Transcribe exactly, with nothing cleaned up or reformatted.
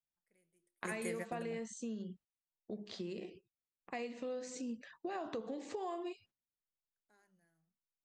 Ele Aí eu teve a falei dó. assim, o quê? Aí ele falou assim, ué, eu tô com fome. Ah, não.